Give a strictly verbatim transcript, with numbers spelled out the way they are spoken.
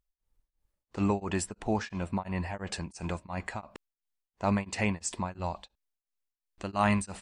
The Lord is the portion of mine inheritance and of my cup. Thou maintainest my lot. The lines are